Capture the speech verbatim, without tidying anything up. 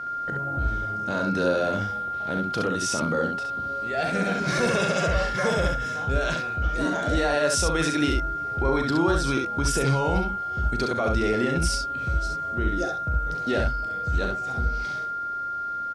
and uh, I'm totally sunburned. Yeah. yeah. yeah. Yeah. So basically, what we do is we we stay home. We talk about the aliens. Really. Yeah. Yeah. Yeah.